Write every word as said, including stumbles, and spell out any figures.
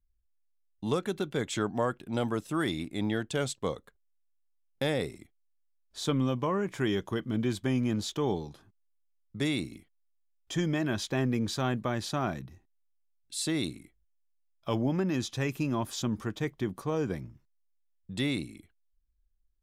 Look at the picture marked number three in your test book. A. Some laboratory equipment is being installed. B. Two men are standing side by side. C. A woman is taking off some protective clothing. D.